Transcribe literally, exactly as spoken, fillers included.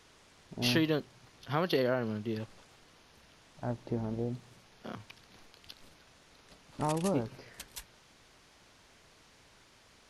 You mm. sure you don't? How much A R ammo do you have? I have two hundred. Oh. Oh look.